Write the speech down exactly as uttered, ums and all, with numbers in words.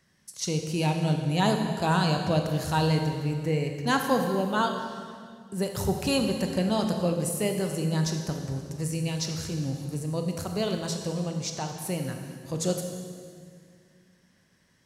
שקיימנו על בנייה ירוקה, היה פה אדריכל דוד כנפו, והוא אמר, זה חוקים ותקנות, הכל בסדר, זה עניין של תרבות, וזה עניין של חינוך, וזה מאוד מתחבר למה שאתם אומרים על משטר צנע. יכול להיות